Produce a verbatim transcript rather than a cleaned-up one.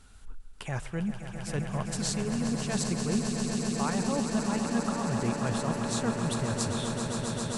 Catherine, said Aunt Cecilia majestically, I hope that I can accommodate myself to circumstances.